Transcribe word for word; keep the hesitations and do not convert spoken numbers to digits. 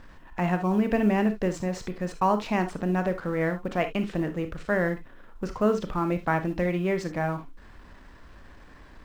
I have only been a man of business because all chance of another career, which I infinitely preferred, was closed upon me five and thirty years ago.